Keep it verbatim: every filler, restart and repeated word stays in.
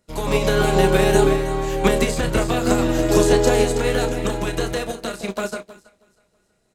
Comida en la nevera, me dice trabaja, cosecha y espera, no puedes debutar sin pasar.